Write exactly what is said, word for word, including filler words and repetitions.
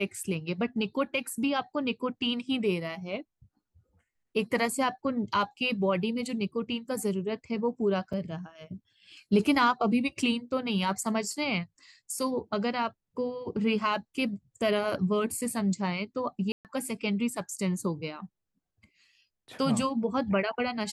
निकोटेक्स लेंगे, बट निकोटेक्स भी आपको निकोटीन ही दे रहा है, एक तरह से आपको आपके बॉडी में जो निकोटीन का जरूरत है वो पूरा कर रहा है, लेकिन आप अभी भी क्लीन तो नहीं, आप समझ रहे हैं। सो so, अगर आपको रिहैब के तरह वर्ड से समझाएं तो ये आपका सेकेंडरी सब्सटेंस हो गया। तो जो बहुत बड़ा बड़ा नशा